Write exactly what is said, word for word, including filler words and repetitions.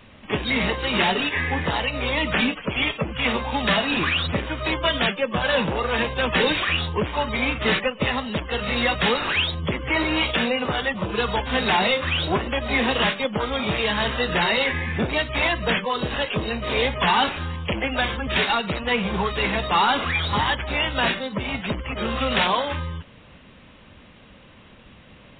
पिछली है तैयारी, उतारेंगे जीत की उनकी हम खुमारी। फिफ्टी बना के बड़े हो रहे थे खुश, उसको भी चेक करके हमने कर दिया खुश। इसके लिए इंग्लैंड वाले घूमरे बौखे लाए, वनडे भी हरा के बोलो ये यहाँ से जाए। दुनिया के दस बॉलर है इंग्लैंड के पास, इंडियन बैट्समैन के आगे नहीं होते हैं पास। आज के मैच में भी जीत की धुन सुनाओ।